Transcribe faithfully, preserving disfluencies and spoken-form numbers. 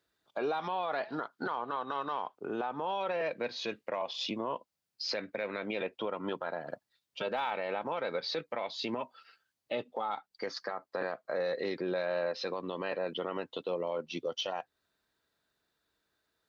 L'amore, no, no, no, no, no, l'amore verso il prossimo, sempre una mia lettura, un mio parere, cioè dare l'amore verso il prossimo, è qua che scatta eh, il, secondo me, il ragionamento teologico, cioè